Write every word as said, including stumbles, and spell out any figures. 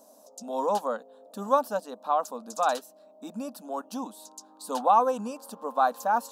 Moreover, to run such a powerful device, it needs more juice, so Huawei needs to provide faster